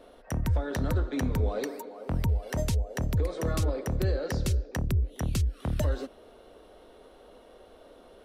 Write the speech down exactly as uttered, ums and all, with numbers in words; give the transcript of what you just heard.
fires another beam of light, goes around like this, fires a